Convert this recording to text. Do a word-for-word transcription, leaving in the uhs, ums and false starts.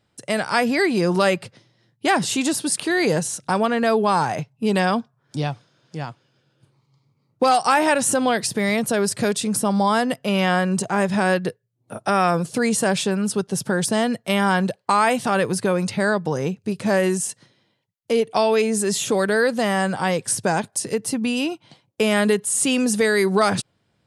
And I hear you. Like, yeah, she just was curious. I want to know why, you know? Yeah. Yeah. Well, I had a similar experience. I was coaching someone and I've had um, three sessions with this person and I thought it was going terribly because it always is shorter than I expect it to be. And it seems very rushed.